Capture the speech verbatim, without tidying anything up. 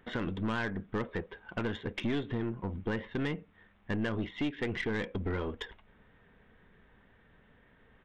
Some admired the Prophet, others accused him of blasphemy, and now he seeks sanctuary abroad.